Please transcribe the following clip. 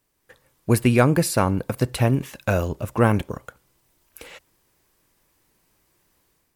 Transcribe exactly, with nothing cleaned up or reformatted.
was the younger son of the tenth Earl of Grandbrook.